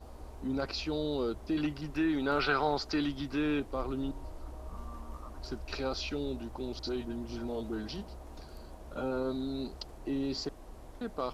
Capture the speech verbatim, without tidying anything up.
une action euh, téléguidée, une ingérence téléguidée par le ministre, cette création du Conseil des musulmans de Belgique, euh, et c'est par